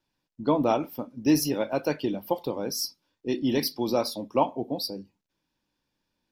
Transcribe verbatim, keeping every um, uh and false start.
Gandalf désirait attaquer la forteresse et il exposa son plan au conseil.